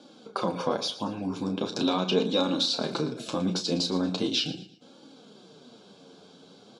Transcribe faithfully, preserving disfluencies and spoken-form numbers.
comprised one movement of the larger Janus cycle from mixed instrumentation.